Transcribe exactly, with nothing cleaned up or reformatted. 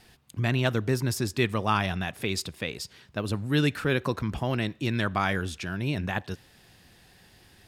Many other businesses did rely on that face-to-face. That was a really critical component in their buyer's journey, and that does